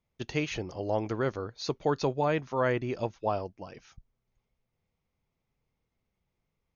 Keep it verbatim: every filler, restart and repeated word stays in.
Vegetation along the river supports a wide variety of wildlife.